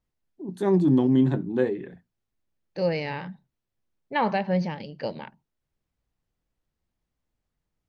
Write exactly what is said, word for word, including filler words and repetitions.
这样子农民很累耶。对呀、那我再分享一个嘛，